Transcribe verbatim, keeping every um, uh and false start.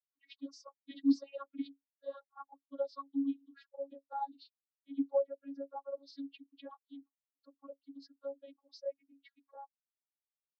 Ele sem abrir a configuração do Windows com detalhes. Ele pode apresentar para você um tipo de arquivo. Então, por aqui você também consegue identificar